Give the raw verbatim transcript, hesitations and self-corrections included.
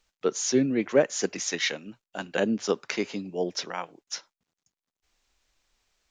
but soon regrets the decision and ends up kicking Walter out.